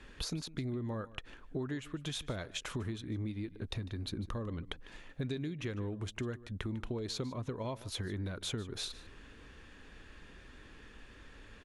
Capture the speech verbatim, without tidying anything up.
absence being remarked, orders were dispatched for his immediate attendance in Parliament, and the new general was directed to employ some other officer in that service.